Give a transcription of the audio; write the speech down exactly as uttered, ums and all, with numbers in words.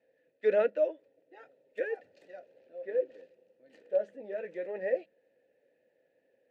Good hunt, though? Yeah. Good? Yeah. yeah. No, good. good. Dustin, you had a good one, hey?